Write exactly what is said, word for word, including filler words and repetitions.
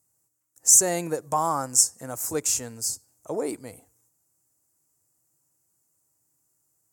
saying that bonds and afflictions await me.